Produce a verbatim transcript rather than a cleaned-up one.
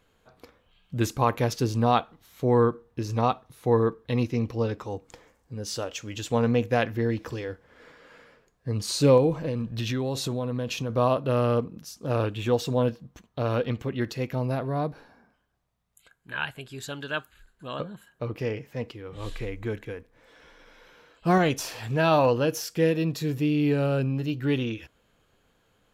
This podcast is not for is not for anything political and as such. We just want to make that very clear. And so, and did you also want to mention about, uh, uh, did you also want to uh, input your take on that, Rob? No, I think you summed it up well oh, enough. Okay, thank you. Okay, good, good. All right, now let's get into the uh, nitty-gritty.